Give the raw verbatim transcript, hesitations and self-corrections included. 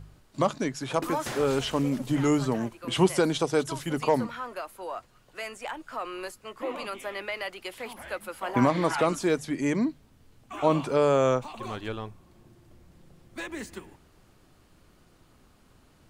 Macht nichts, ich habe jetzt äh, schon die Lösung. Ich wusste ja nicht, dass da jetzt so viele kommen. Wenn sie ankommen, müssten Kobin und seine Männer die Gefechtsköpfe verladen. Wir machen das Ganze jetzt wie eben. Und äh... Geh mal hier lang. Wer bist du?